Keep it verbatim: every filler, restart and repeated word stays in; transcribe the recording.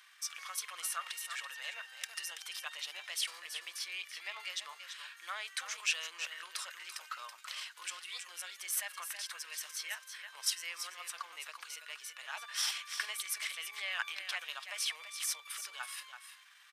Le principe en est simple et c'est toujours le même. Deux invités qui partagent la même passion, le même métier, le même engagement. L'un est toujours jeune, l'autre l'est encore. Aujourd'hui, nos invités savent quand le petit oiseau va sortir. Bon, si vous avez moins de vingt-cinq ans, vous n'avez pas compris cette blague et c'est pas grave. Ils connaissent les secrets de la lumière et le cadre et leur passion. Ils sont photographes.